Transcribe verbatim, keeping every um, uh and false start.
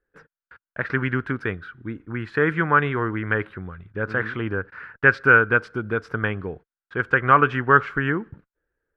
Actually, we do two things. We we save you money or we make you money. That's mm-hmm. actually the that's the that's the that's the main goal. So if technology works for you,